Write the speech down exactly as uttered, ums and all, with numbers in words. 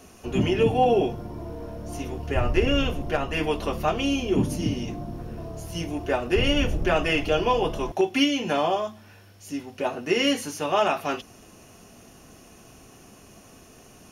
deux mille euros. Si vous perdez, vous perdez votre famille aussi. Si vous perdez, vous perdez également votre copine. Hein. Si vous perdez, ce sera la fin du...